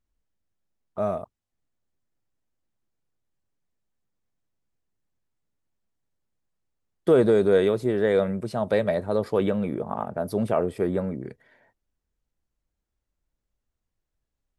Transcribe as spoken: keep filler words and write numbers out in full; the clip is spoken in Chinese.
嗯，对对对，尤其是这个，你不像北美，他都说英语哈，咱从小就学英语。